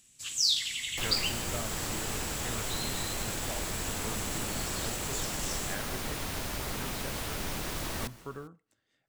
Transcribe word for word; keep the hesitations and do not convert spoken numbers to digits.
Comforter,